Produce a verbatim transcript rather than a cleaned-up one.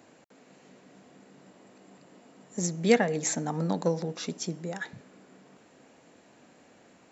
сбер алиса намного лучше тебя